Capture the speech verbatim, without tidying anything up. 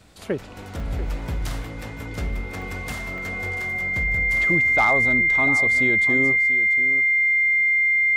Street. two thousand tons of C O two.